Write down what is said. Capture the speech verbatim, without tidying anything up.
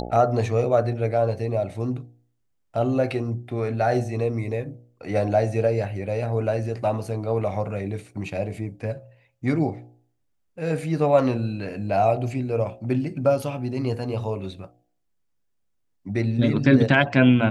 قعدنا شويه وبعدين رجعنا تاني على الفندق. قال لك انتوا اللي عايز ينام ينام، يعني اللي عايز يريح يريح، واللي عايز يطلع مثلا جوله حره يلف مش عارف ايه بتاع يروح. آه، في طبعا ال- اللي قعدوا في اللي راح بالليل بقى صاحبي دنيا تانية خالص بقى. الاوتيل بالليل. بتاعك كان